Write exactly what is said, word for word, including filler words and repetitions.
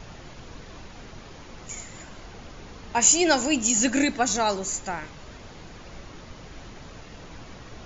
Афина, выйди из игры, пожалуйста.